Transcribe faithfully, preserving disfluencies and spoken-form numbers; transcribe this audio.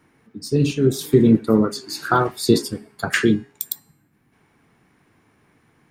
Vincentius feeling towards his half-sister Catherine.